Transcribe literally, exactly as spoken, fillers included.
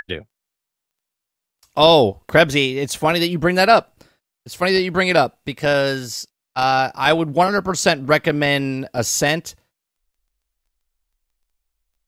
do. Oh, Krebsy, it's funny that you bring that up. It's funny that you bring it up because uh, I would one hundred percent recommend Ascent.